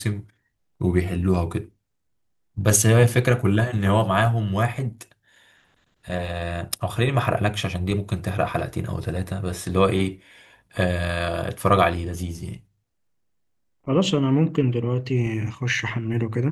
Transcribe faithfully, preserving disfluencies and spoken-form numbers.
وبيحلوها وكده. بس هي الفكرة كلها ان هو معاهم واحد. آه او خليني ما احرقلكش عشان دي ممكن تحرق حلقتين او ثلاثة، بس اللي هو ايه، آه اتفرج عليه لذيذ يعني. خلاص انا ممكن دلوقتي اخش احمله كده